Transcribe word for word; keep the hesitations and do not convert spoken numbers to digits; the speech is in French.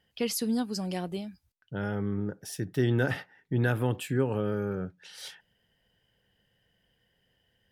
Quel souvenir vous en gardez ? euh, C'était une, une aventure... Euh...